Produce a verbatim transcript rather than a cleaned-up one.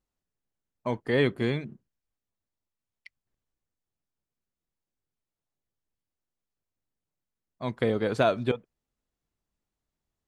Ok, ok. Ok, ok. O sea, yo,